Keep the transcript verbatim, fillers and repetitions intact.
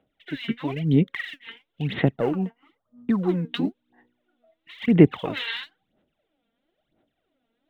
ceci pour Linux, Windows, Ubuntu, C D Prof.